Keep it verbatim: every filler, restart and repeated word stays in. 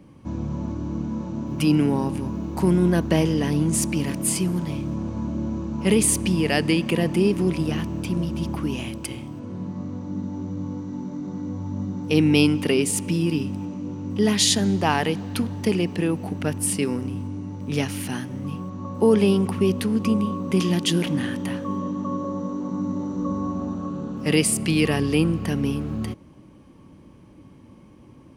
Di nuovo, con una bella ispirazione, respira dei gradevoli attimi di quiete. E mentre espiri, lascia andare tutte le preoccupazioni, gli affanni o le inquietudini della giornata. Respira lentamente